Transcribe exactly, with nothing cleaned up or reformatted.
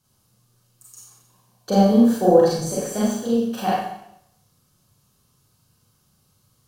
Devon Ford successfully kept